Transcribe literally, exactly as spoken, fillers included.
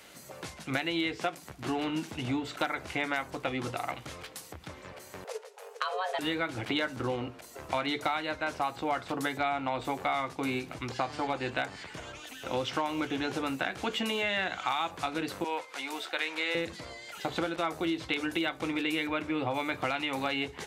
मैंने ये सब ड्रोन यूज़ कर रखे हैं, मैं आपको तभी बता रहा हूँ। का घटिया ड्रोन, और ये कहा जाता है सात सौ आठ सौ रुपये का, नौ सौ का, कोई सात सौ का देता है, तो स्ट्रॉन्ग मटेरियल से बनता है। कुछ नहीं है, आप अगर इसको यूज़ करेंगे, सबसे पहले तो आपको ये स्टेबिलिटी आपको नहीं मिलेगी, एक बार भी हवा में खड़ा नहीं होगा ये।